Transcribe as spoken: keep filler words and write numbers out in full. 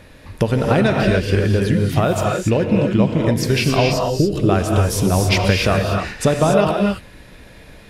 Doch in einer Kirche in der Südpfalz läuten die Glocken inzwischen aus Hochleistungslautsprechern. Seit Weihnachten